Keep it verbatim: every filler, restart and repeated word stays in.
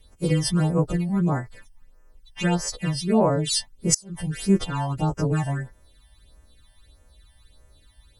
It is my opening remark. Just as yours is something futile about the weather.